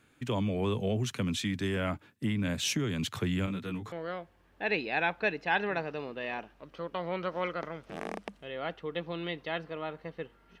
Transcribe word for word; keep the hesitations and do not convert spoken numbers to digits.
Et område, Aarhus kan man sige, det er en af Syriens krigerne, der nu kommer. अरे यार आपका recharge बड़ा खत्म होता है यार अब छोटा फोन से कॉल कर रहा हूँ अरे वाह छोटे फोन में रिचार्ज करवा रखे फिर